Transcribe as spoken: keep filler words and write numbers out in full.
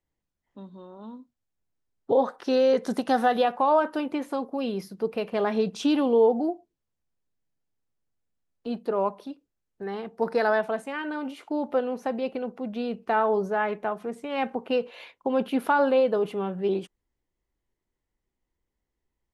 Uhum. Porque tu tem que avaliar qual a tua intenção com isso. Tu quer que ela retire o logo e troque, né? Porque ela vai falar assim: ah, não, desculpa, eu não sabia que não podia e tal, usar e tal. Eu falei assim: é, porque, como eu te falei da última vez,